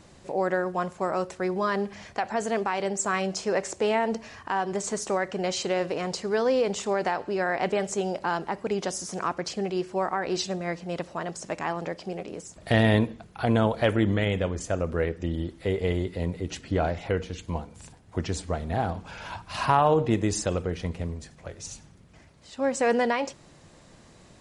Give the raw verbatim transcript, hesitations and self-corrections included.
Order one four zero three one that President Biden signed to expand um, this historic initiative and to really ensure that we are advancing um, equity, justice, and opportunity for our Asian American, Native Hawaiian, and Pacific Islander communities. And I know every May that we celebrate the A A and H P I Heritage Month, which is right now. How did this celebration come into place? Sure. So in the nineteen